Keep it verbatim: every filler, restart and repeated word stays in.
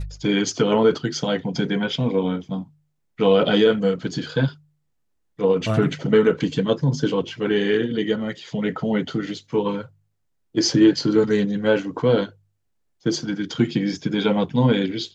C'était c'était vraiment des trucs sans raconter des machins, genre, euh, enfin, genre euh, I am euh, petit frère. Genre, tu peux, Ouais. tu peux même l'appliquer maintenant, c'est genre, tu vois les, les gamins qui font les cons et tout, juste pour euh, essayer de se donner une image ou quoi. euh. Tu sais, c'est des, des trucs qui existaient déjà maintenant et juste